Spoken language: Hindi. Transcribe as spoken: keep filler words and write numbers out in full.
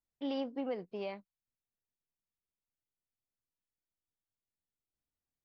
लीव भी मिलती है।